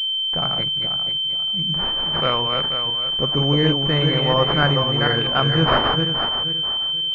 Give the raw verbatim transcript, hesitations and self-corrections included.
God, God, God. So, uh, but the weird thing, well, it's not even weird. I'm just.